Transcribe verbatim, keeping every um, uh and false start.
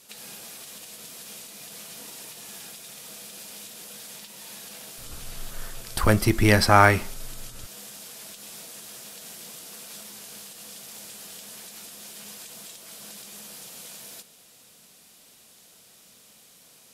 twenty P S I.